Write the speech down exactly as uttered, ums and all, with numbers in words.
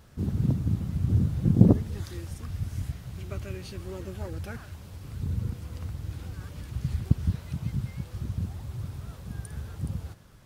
Gdzie tu jest? Już baterie się wyładowały, tak?